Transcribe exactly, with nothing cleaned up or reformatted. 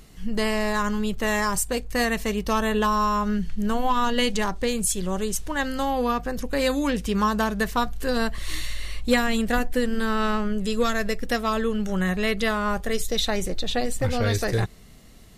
de anumite aspecte referitoare la noua lege a pensiilor. Îi spunem nouă pentru că e ultima, dar de fapt ea a intrat în vigoare de câteva luni bune. Legea trei sute șaizeci, așa este? Așa este.